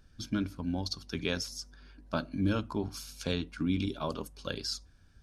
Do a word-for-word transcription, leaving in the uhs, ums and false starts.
For most of the guests, but Mirko felt really out of place.